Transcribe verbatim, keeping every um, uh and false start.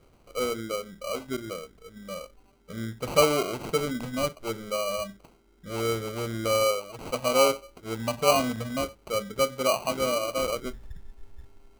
أجل التسوق والشغل هناك والسهرات والمطاعم هناك بجد لأ حاجة رايقة جدا.